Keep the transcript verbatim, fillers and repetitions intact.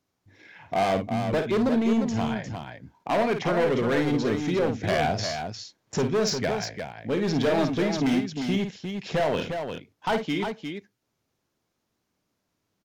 Um, um, but in the, but meantime, in the meantime, I want to turn over the reins of Field Pass, pass to this to guy. This guy. Ladies and gentlemen, please meet Keith, Keith Kelly. Kelly. Hi, Keith. Hi, Keith.